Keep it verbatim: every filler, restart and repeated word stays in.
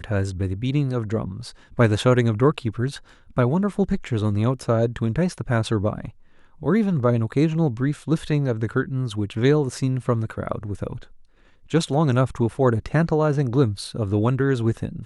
advertised by the beating of drums, by the shouting of doorkeepers, by wonderful pictures on the outside to entice the passer-by, or even by an occasional brief lifting of the curtains which veil the scene from the crowd without, just long enough to afford a tantalizing glimpse of the wonders within.